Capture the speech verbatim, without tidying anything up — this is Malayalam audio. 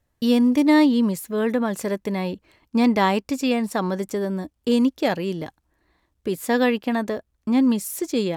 എന്തിനാ ഈ മിസ് വേൾഡ് മത്സരത്തിനായി ഞാൻ ഡയറ്റ് ചെയ്യാൻ സമ്മതിച്ചതെന്ന് എനിക്കറിയില്ല. പിസ്സ കഴിക്കണത് ഞാൻ മിസ് ചെയ്യാ.